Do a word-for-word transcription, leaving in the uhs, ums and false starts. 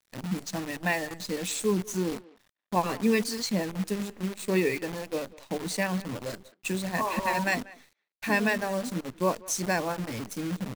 产品上面卖的那些数字哇，因为之前就是不是说有一个那个头像什么的，就是还拍卖拍卖到了什么多几百万美金什么